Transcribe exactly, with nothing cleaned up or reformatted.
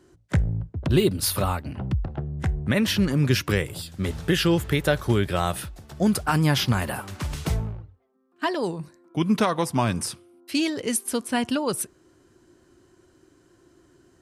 Lebensfragen. Menschen im Gespräch mit Bischof Peter Kohlgraf und Anja Schneider. Hallo. Guten Tag aus Mainz. Viel ist zurzeit los.